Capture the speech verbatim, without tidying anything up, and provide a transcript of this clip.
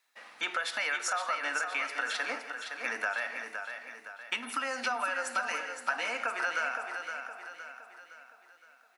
ಈ ಪ್ರಶ್ನೆ ಎರಡ್ ಸಾವಿರದ ಹದಿನೈದರ ಕೆಎಸ್ ಪರೀಕ್ಷೆಯಲ್ಲಿ ಹೇಳಿದ್ದಾರೆ. ಇನ್ಫ್ಲೂಯೆನ್ಸಾ ವೈರಸ್ ನಲ್ಲಿ ಅನೇಕ ವಿಧದ